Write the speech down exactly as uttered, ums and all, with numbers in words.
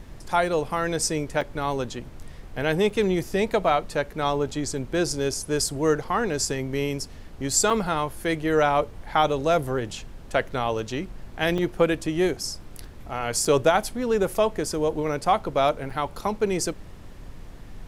titled Harnessing Technology. And I think when you think about technologies in business, this word harnessing means you somehow figure out how to leverage technology and you put it to use. Uh, so that's really the focus of what we want to talk about and how companies